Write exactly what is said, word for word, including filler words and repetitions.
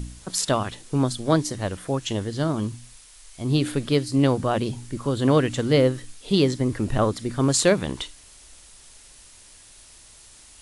upstart who must once have had a fortune of his own, and he forgives nobody, because in order to live, he has been compelled to become a servant.